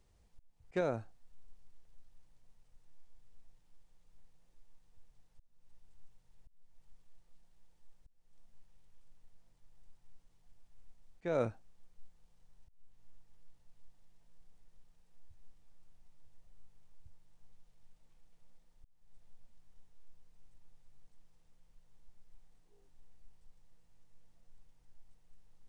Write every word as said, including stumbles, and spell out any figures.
que que